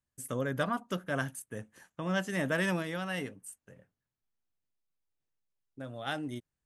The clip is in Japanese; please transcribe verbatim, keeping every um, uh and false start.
つって、俺黙っとくから、つって、友達には誰にも言わないよ、つって。でも、アンディ